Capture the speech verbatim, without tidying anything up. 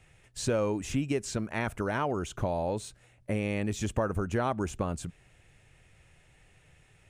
So she gets some after-hours calls, and it's just part of her job responsibility.